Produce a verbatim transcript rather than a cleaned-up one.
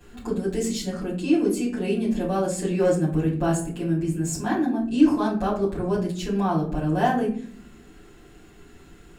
двохтисячних років у цій країні тривала серйозна боротьба з такими бізнесменами, і Хуан Пабло проводить чимало паралелей